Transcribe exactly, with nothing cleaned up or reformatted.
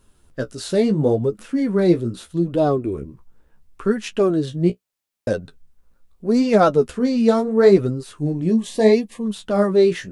At the same moment, three ravens flew down to him, perched on his knee, and said, "We are the three young ravens whom you saved from starvation.